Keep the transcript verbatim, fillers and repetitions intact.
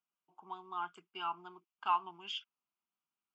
okumanın artık bir anlamı kalmamış.